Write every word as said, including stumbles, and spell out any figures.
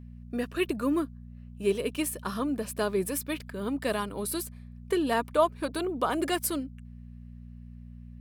مےٚ پھٹۍ گُمہٕ ییٚلہ أکس اہم دستاویزس پیٹھ کٲم کران اوسس تہٕ لیپ ٹاپ ہیوٚتن بنٛد گژھن۔